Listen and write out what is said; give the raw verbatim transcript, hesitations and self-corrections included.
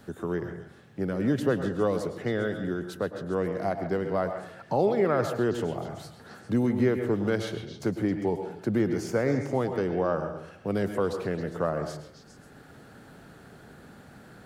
your career. You know, you're expected to grow as a parent, you're expected to grow in your academic life. Only in our spiritual lives do we give permission to people to be at the same point they were when they first came to Christ.